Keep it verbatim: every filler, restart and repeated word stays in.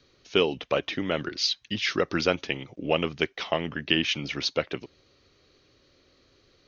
filled by two members, each representing one of the congregations respectively.